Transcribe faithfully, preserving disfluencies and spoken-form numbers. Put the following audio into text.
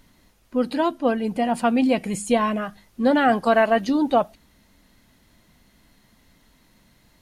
Purtroppo l'intera famiglia cristiana non ha ancora raggiunto